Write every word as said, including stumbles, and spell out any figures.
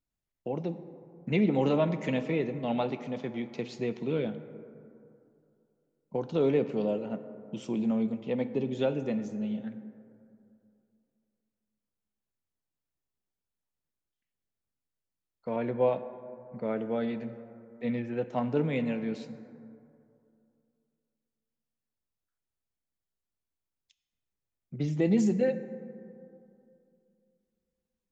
Orada ne bileyim orada ben bir künefe yedim. Normalde künefe büyük tepside yapılıyor ya. Orada da öyle yapıyorlardı. Ha, usulüne uygun. Yemekleri güzeldi Denizli'nin yani. Galiba galiba yedim. Denizli'de tandır mı yenir diyorsun? Biz Denizli'de